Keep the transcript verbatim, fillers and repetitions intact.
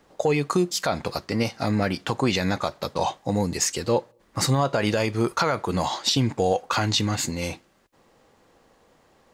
こういう空気感とかってね、あんまり得意じゃなかったと思うんですけど、そのあたりだいぶ科学の進歩を感じますね。